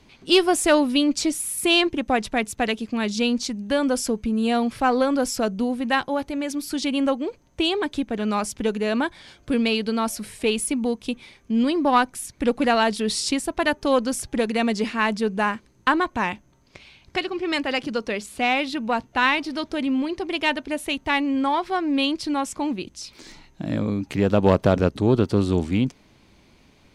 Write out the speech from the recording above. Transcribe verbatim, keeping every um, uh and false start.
E você, ouvinte, sempre pode participar aqui com a gente, dando a sua opinião, falando a sua dúvida ou até mesmo sugerindo algum tema aqui para o nosso programa por meio do nosso Facebook, no inbox. Procura lá Justiça para Todos, programa de rádio da Amapar. Quero cumprimentar aqui o doutor Sérgio. Boa tarde, doutor, e muito obrigada por aceitar novamente o nosso convite. Eu queria dar boa tarde a todos, a todos os ouvintes.